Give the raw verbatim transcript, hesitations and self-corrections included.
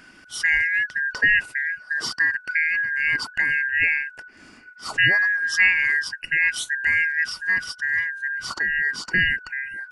Sonic and Goofy stood again and asked by a rock, scanning his eyes across the boundless vista of the mysterious territory.